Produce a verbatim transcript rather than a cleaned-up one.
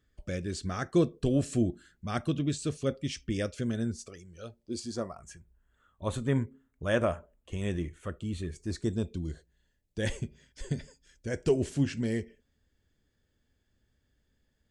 Beides. Marco, Tofu. Marco, du bist sofort gesperrt für meinen Stream, ja? Das ist ein Wahnsinn. Außerdem, leider, Kennedy, vergiss es, das geht nicht durch. Der, der Tofu-Schmäh